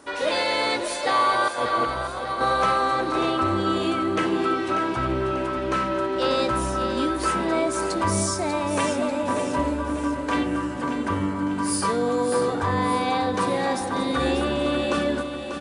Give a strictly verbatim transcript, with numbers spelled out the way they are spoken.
Can't stop wanting you. It's useless to say, so I'll just live